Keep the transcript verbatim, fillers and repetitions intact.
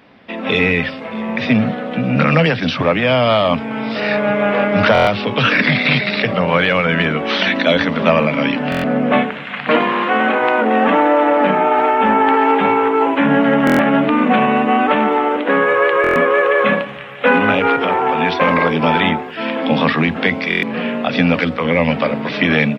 Eh, es decir, no, no había censura, había un cagazo que nos moríamos de miedo cada vez que empezaba la radio. En una época, cuando yo estaba en Radio Madrid con José Luis Peque, haciendo aquel programa para Profiden,